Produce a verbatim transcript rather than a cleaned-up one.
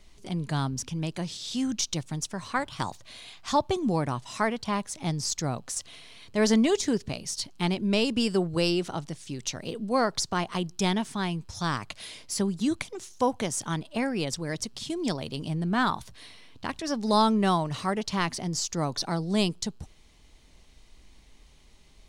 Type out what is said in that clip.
and gums can make a huge difference for heart health, helping ward off heart attacks and strokes. There is a new toothpaste, and it may be the wave of the future. It works by identifying plaque, so you can focus on areas where it's accumulating in the mouth. Doctors have long known heart attacks and strokes are linked to